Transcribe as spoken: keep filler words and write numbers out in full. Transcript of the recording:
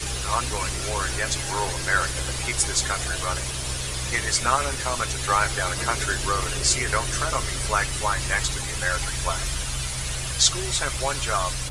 an ongoing war against rural America that keeps this country running. It is not uncommon to drive down a country road and see a "Don't Tread on Me" flag flying next to the American flag. Schools have one job: